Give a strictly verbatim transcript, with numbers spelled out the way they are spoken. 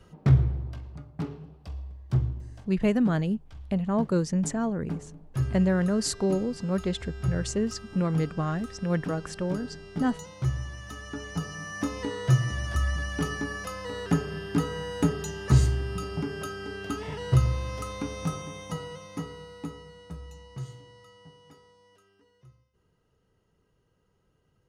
We pay the money, and it all goes in salaries. And there are no schools, nor district nurses, nor midwives, nor drugstores, nothing.